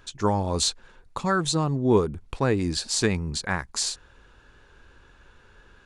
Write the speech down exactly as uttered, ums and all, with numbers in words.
draws, carves on wood, plays, sings, acts.